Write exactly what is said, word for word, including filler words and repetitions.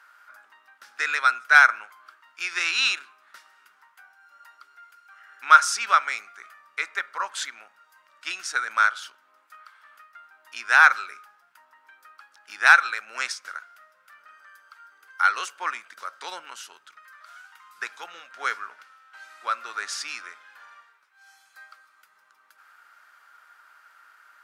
de levantarnos y de ir masivamente este próximo quince de marzo y darle, y darle muestra a los políticos, a todos nosotros, de cómo un pueblo, cuando decide